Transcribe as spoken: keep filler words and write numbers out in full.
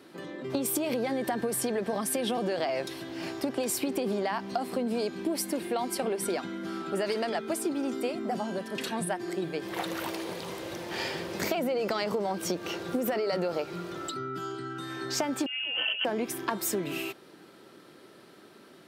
Ici, rien n'est impossible pour un séjour de rêve. Toutes les suites et villas offrent une vue époustouflante sur l'océan. Vous avez même la possibilité d'avoir votre transat privé. Très élégant et romantique, vous allez l'adorer. Shanty est un luxe absolu.